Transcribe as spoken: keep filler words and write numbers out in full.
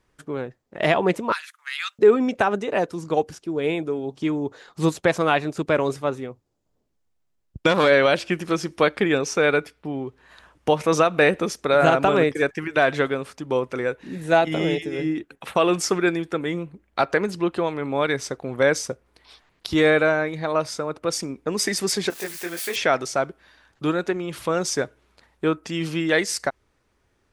velho. É realmente mágico, velho. Eu, eu imitava direto os golpes que o Endo, que o- os outros personagens do Super onze faziam. Não, é, eu acho que, tipo assim, pra criança era, tipo, portas abertas pra, mano, Exatamente. criatividade jogando futebol, tá ligado? Exatamente, velho. E falando sobre anime também, até me desbloqueou uma memória essa conversa, que era em relação a, tipo assim, eu não sei se você já teve T V fechada, sabe? Durante a minha infância, eu tive a Sky.